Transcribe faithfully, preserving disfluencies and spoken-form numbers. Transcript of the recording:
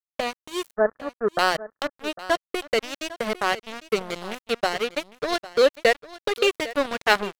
तैंतीस वर्षों के बाद अपने सबसे करीबी सहपाठियों से मिलने के बारे में सोच सोच कर खुशी से झूम उठा हूँ।